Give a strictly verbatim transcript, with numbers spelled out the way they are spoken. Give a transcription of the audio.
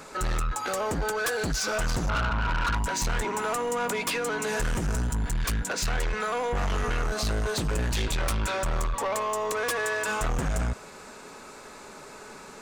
The way it sucks. That's how you know I be killing it. That's how you know I'm the realest in this bitch. Drop that, roll it up.